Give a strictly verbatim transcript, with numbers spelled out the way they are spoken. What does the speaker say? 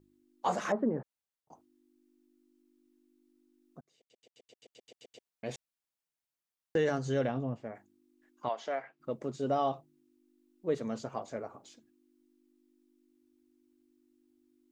啊，这还是你的。没事，世界上只有两种事儿，好事儿和不知道为什么是好事儿的好事。